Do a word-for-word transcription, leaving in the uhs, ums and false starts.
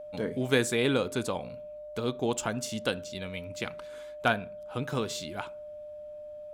对 Uwe Seeler 这种德国传奇等级的名将，但很可惜啦。